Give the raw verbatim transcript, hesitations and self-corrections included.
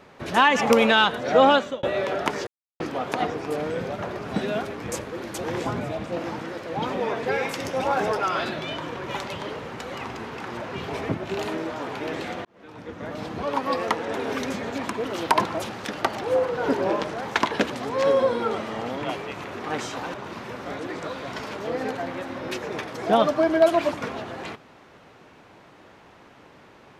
Nice, Karina. Go hustle. No. No pueden mirar algo porque...